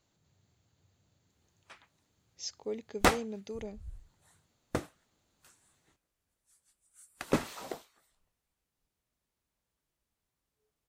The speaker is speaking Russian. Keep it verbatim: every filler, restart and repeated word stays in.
сколько время дура